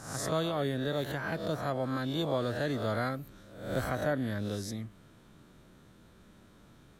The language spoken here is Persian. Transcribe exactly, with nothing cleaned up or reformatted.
نسل‌های آینده را که حتی توانمندی بالاتری دارند به خطر می‌اندازیم.